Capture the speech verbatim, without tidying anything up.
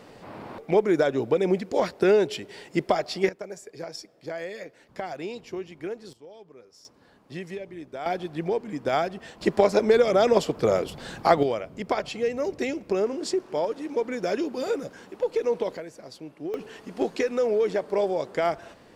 Mobilidade urbana é muito importante e Patinga já, tá nessa, já, já é carente hoje de grandes obras de viabilidade, de mobilidade, que possa melhorar nosso trânsito. Agora, Ipatinga aí não tem um plano municipal de mobilidade urbana. E por que não tocar nesse assunto hoje? E por que não hoje a provocar